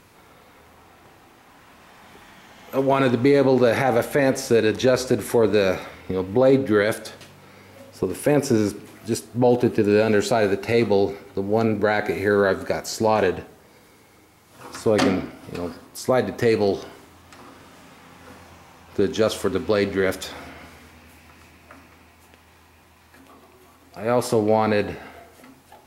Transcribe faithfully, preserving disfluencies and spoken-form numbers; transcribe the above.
I wanted to be able to have a fence that adjusted for the, you know, blade drift. So the fence is just bolted to the underside of the table. The one bracket here I've got slotted so I can, you know, slide the table to adjust for the blade drift. I also wanted